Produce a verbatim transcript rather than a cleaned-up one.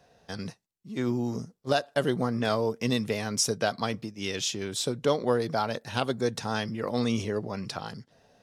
and you let everyone know in advance that that might be the issue. So don't worry about it. Have a good time. You're only here one time.